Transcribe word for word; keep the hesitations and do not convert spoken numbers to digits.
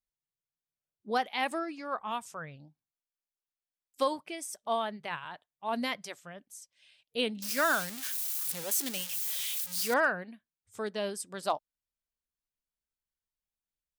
Whatever you're offering, focus on that, on that difference, and yearn, okay, listen to me, yearn for those results.